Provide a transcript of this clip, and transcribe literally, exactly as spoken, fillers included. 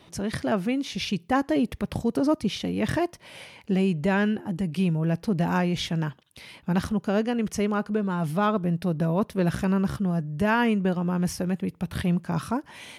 צריך להבין ששיטת ההתפתחות הזאת היא שייכת לעידן הדגים או לתודעה הישנה. ואנחנו כרגע נמצאים רק במעבר בין תודעות, ולכן אנחנו עדיין ברמה מסוימת מתפתחים ככה,